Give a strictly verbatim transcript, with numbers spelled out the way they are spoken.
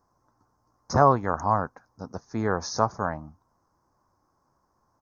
Tell your heart that the fear of suffering